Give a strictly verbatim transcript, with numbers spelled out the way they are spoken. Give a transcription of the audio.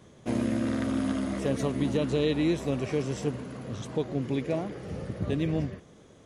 Sense els mitjans aeris, doncs això es, es pot complicar. Tenim un